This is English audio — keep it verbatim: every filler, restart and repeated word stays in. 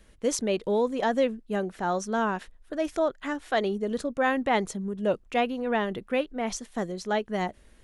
This made all the other young fowls laugh, for they thought how funny the little brown bantam would look dragging around a great mess of feathers like that.